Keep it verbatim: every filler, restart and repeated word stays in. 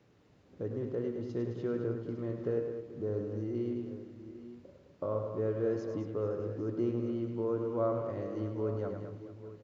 A new television show documented the lives of various people, including Lee Boon Wang and Lee Boon Yang.